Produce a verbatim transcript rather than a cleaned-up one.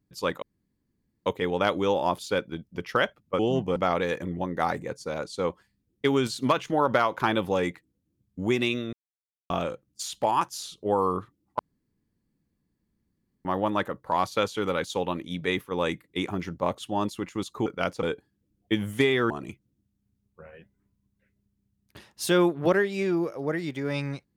it's like, okay, well, that will offset the, the trip, but cool, but about it, and one guy gets that. So it was much more about kind of like winning uh, spots, or I won like a processor that I sold on eBay for like eight hundred bucks once, which was cool. That's a, a very money. Right. So what are you, what are you doing